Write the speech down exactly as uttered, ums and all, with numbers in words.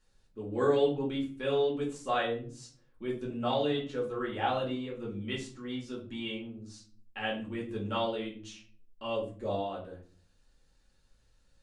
The world will be filled with science, with the knowledge of the reality of the mysteries of beings, and with the knowledge of God.